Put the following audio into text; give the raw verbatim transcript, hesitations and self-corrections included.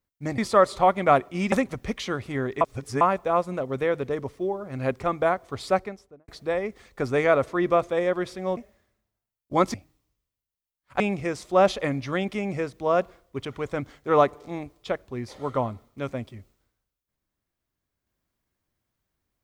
Many. He starts talking about eating. I think the picture here is the five thousand that were there the day before and had come back for seconds the next day because they got a free buffet every single day. Once eating his flesh and drinking his blood, which up with him, they're like, mm, check please, we're gone. No thank you.